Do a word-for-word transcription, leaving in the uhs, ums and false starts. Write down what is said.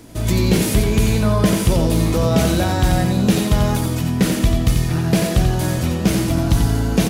Fino in fondo all'anima.